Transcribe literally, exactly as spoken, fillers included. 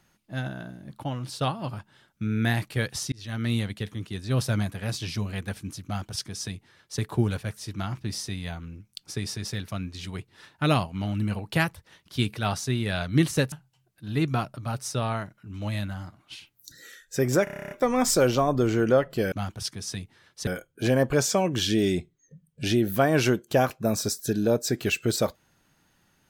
euh, qu'on le sort, mais que si jamais il y avait quelqu'un qui a dit « Oh, ça m'intéresse », je jouerais définitivement parce que c'est, c'est cool, effectivement, puis c'est, euh, c'est, c'est, c'est le fun d'y jouer. Alors, mon numéro quatre, qui est classé euh, mille sept cents, les bat- bâtisseurs Moyen-Âge. C'est exactement ce genre de jeu-là que... Ben, parce que c'est... c'est... Euh, j'ai l'impression que j'ai, j'ai vingt jeux de cartes dans ce style-là, tu sais, que je peux sortir